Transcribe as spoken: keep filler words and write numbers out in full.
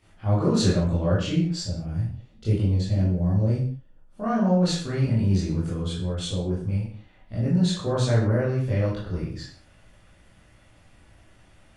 "How goes it, Uncle Archie?" said I, taking his hand warmly, for I am always free and easy with those who are so with me, and in this course I rarely fail to please.